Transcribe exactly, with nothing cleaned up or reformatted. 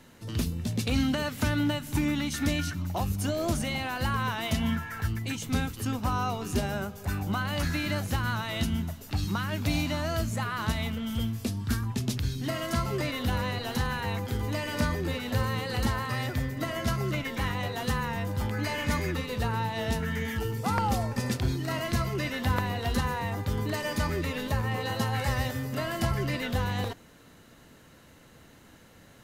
In der Fremde fühle ich mich oft so sehr allein. Ich möchte zu Hause mal wieder sein, mal wieder sein. Let along be the lie, la lie. Let along be the lie, la lie. Let along be the lie, la lie. Let along be the lie. Oh! Let along be the lie, la lie. Let along be the lie, la lie. Let along be the lie.